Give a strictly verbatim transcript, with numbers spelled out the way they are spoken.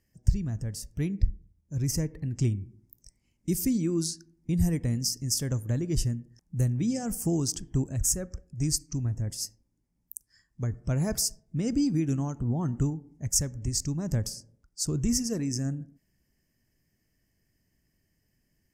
Three methods: print, reset and clean. If we use inheritance instead of delegation, then we are forced to accept these two methods. But perhaps maybe we do not want to accept these two methods. So this is a reason